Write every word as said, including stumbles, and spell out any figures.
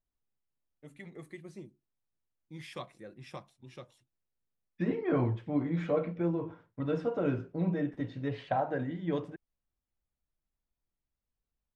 Eu fiquei, eu fiquei, tipo assim, em choque, tá ligado? Em choque, em choque. Sim, meu, tipo, em choque pelo, por dois fatores. Um dele ter te deixado ali e outro